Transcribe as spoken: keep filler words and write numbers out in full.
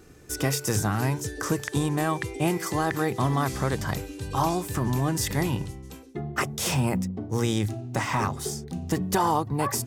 Sketch designs, click email, and collaborate on my prototype, all from one screen. I can't leave the house. The dog next